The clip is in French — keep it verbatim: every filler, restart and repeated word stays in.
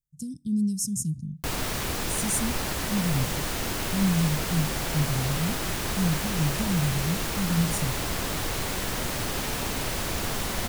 Temps en mille neuf cent cinquante. six cents environ. un million un environ. Et encore de deux millions en deux mille cinq.